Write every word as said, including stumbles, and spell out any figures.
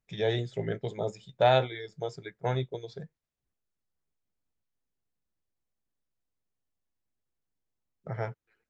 que ya hay instrumentos más digitales, más electrónicos, no sé. Ajá.